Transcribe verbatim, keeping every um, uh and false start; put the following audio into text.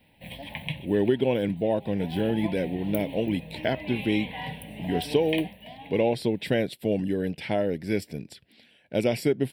where we're going to embark on a journey that will not only captivate your soul, but also transform your entire existence. As I said before,